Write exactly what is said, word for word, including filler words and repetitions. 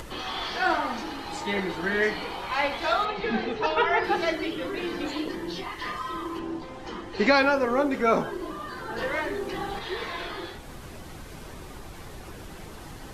This game is rigged. I told you it's hard because he can beat me. He got another run to go. Another run.